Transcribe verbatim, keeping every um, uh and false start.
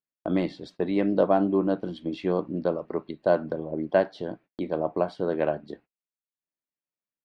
A més, estaríem davant d'una transmissió de la propietat de l'habitatge i de la plaça de garatge.